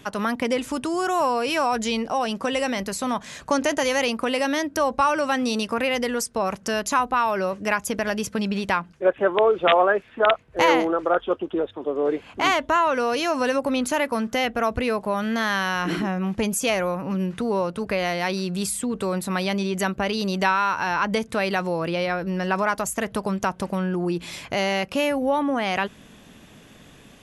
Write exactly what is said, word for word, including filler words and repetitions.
ma anche del futuro. Io oggi ho in collegamento e sono contenta di avere in collegamento Paolo Vannini, Corriere dello Sport. Ciao Paolo, grazie per la disponibilità. Grazie a voi, ciao Alessia e eh. un abbraccio a tutti gli ascoltatori. Eh Paolo, io volevo cominciare con te proprio con uh, un pensiero un tuo, tu che hai vissuto insomma gli anni di Zamparini da uh, addetto ai lavori, hai uh, lavorato a stretto contatto con lui. Uh, che uomo era?